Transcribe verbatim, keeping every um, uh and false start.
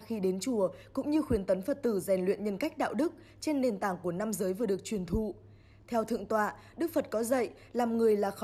khi đến chùa, cũng như khuyến tấn Phật tử rèn luyện nhân cách đạo đức trên nền tảng của năm giới vừa được truyền thụ. Theo Thượng tọa, Đức Phật có dạy, làm người là khó